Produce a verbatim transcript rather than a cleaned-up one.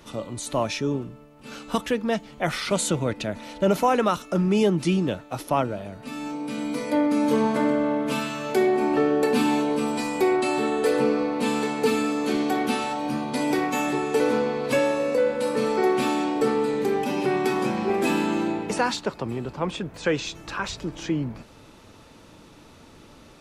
an stáisiún. Thocraigh me ar siosahúirtar le na fáileamach a míon daoine a fara air. Is aisteach am dhéanamh, tá sin tréis taistil tríd